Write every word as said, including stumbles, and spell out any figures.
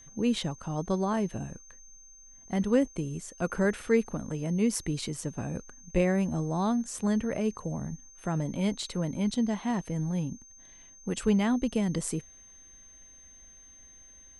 we shall call the live oak. And with these occurred frequently a new species of oak, bearing a long, slender acorn from an inch to an inch and a half in length, which we now began to see